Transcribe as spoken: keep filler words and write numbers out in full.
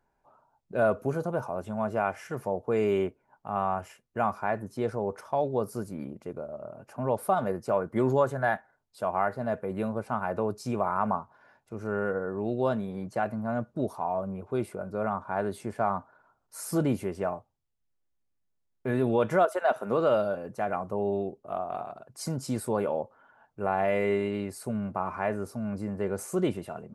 呃，不是特别好的情况下，是否会啊、是让孩子接受超过自己这个承受范围的教育？比如说，现在小孩儿现在北京和上海都鸡娃嘛，就是如果你家庭条件不好，你会选择让孩子去上私立学校。呃，我知道现在很多的家长都呃倾其所有来送把孩子送进这个私立学校里面。